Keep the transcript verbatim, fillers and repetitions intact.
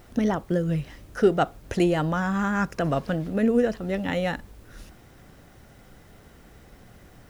ไม่หลับเลยคือแบบเพลียมากแต่แบบมันไม่รู้จะทำยังไงอะ